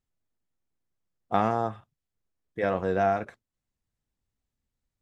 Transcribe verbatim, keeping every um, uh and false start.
Ah, Fear of the Dark.